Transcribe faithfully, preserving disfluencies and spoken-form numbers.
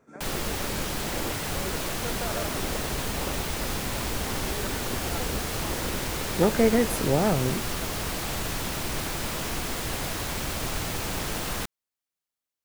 Okay, that's wild.